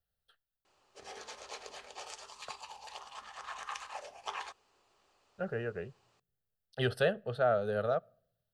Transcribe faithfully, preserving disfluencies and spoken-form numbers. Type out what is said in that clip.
Ok, ok. ¿Y usted? O sea, de verdad.